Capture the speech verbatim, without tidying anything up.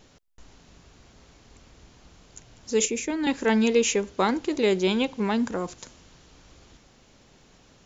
защищенное хранилище в банке для денег в minecraft